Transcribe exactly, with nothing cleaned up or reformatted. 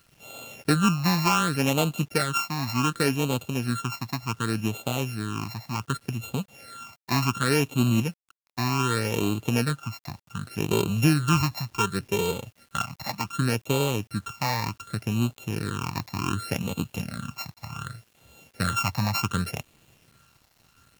Devido duas elevadas situations l'occasion d'entrer dans une société qui s'appelle Audiophase, je fais ma post-production, et je travaille avec le Mille, et euh, le commandant Christophe. C'est deux, deux équipes avec euh, un dessinateur qui est très, très comique, euh, avec le américain, et ça, ça commence comme ça.